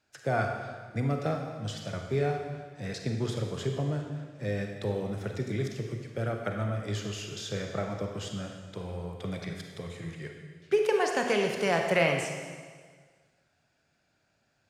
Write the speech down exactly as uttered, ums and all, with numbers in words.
Φυσικά νήματα, μεσοθεραπεία, skin booster όπως είπαμε, το Nefertiti Lift και από εκεί πέρα περνάμε ίσως σε πράγματα όπως είναι το, το neck lift, το χειρουργείο. Πείτε μας τα τελευταία trends.